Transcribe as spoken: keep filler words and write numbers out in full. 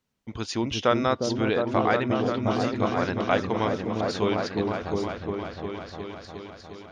Kompressionsstandards würde etwa eine Minute Musik auf einen drei Komma fünf Zoll Skin passen.